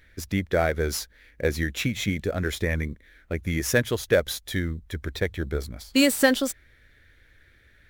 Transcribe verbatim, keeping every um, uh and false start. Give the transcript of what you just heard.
This deep dive as as your cheat sheet to understanding like the essential steps to to protect your business. The essential